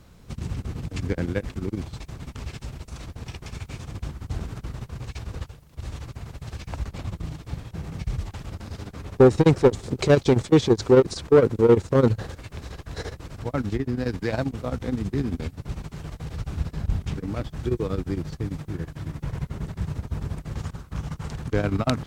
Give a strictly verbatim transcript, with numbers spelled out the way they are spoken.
and then let loose. They think that catching fish is great sport, very fun. What business? They haven't got any business. They must do all these things. They are not